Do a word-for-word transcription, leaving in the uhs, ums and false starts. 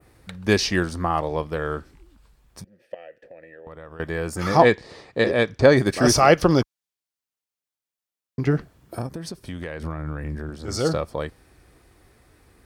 this year's model of their five twenty or whatever it is. And How, it, it, it, it tell you the truth. Aside from the Ranger, uh, there's a few guys running Rangers and stuff like.